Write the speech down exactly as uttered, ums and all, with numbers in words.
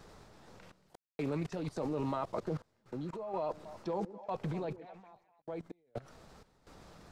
Hey, let me tell you something, little motherfucker. When you go up, don't go up to be like that motherfucker right there.